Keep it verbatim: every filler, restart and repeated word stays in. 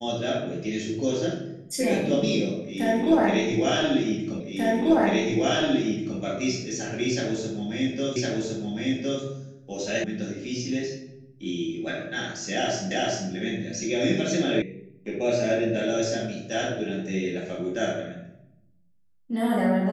otra, porque tiene sus cosas, pero es tu Sí, amigo tal y lo cual, querés igual y, com- y tal lo querés cual. igual y compartís esas risas o esos momentos, esas, esos momentos, o sabés momentos difíciles y bueno, nada, se da, se da simplemente. Así que a mí me parece maravilloso que puedas haber entablado esa amistad durante la facultad realmente. No, la verdad.